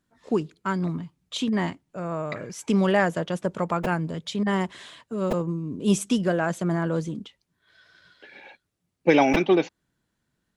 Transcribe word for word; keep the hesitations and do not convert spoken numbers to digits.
cui anume? Cine uh, stimulează această propagandă? Cine uh, instigă la asemenea lozinci? Păi la momentul de